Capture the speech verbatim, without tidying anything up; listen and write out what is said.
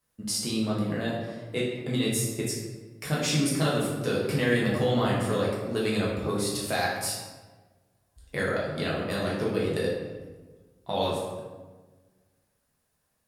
Steam on the internet. It I mean, it's it's kind she was kind of the the canary in the coal mine for, like, living in a post-fact era, you know, and, like, the way that all of